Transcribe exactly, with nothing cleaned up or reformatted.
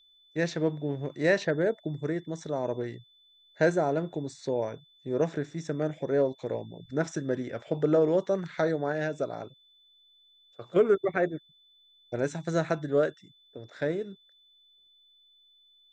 يا شباب جمهور... يا شباب جمهورية مصر العربية، هذا علمكم الصاعد يرفرف فيه سماع الحرية والكرامة بنفس المليئة بحب الله والوطن، حيوا معايا هذا العلم. فكل يروح عادي. أنا لسه حافظها لحد دلوقتي، أنت متخيل؟